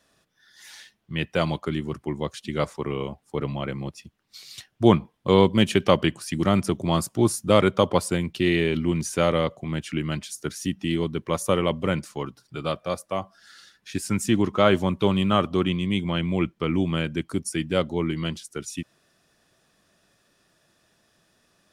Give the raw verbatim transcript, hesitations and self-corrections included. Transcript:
Mi-e teamă că Liverpool va câștiga fără, fără mari emoții. Bun, meci etapei cu siguranță, cum am spus, dar etapa se încheie luni seara cu meciul lui Manchester City, o deplasare la Brentford de data asta și sunt sigur că Ivan Toney n-ar dori nimic mai mult pe lume decât să-i dea gol lui Manchester City.